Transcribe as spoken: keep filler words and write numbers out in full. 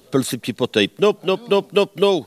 Pulsipje potape. Nope, nope, nope, nope, no.